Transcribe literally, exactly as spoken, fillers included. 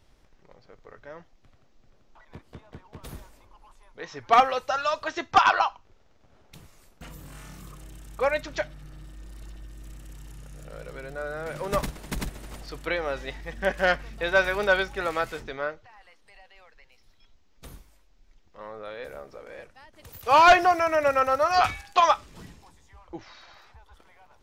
Vamos a ver por acá. ¡Ese Pablo está loco! ¡Ese Pablo! ¡Corre, chucha! A ver, a ver, nada, nada. ¡Uno! Supremacy. Es la segunda vez que lo mata este man. Vamos a ver, vamos a ver. ¡Ay, no, no, no, no, no, no, no! ¡Toma! Uf.